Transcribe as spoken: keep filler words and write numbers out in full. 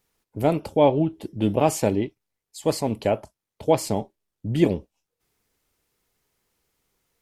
vingt-trois route de Brassalay, soixante-quatre, trois cents, Biron